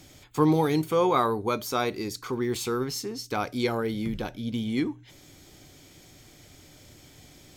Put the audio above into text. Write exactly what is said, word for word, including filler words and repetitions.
For more info, our website is career services dot e r a u dot e d u.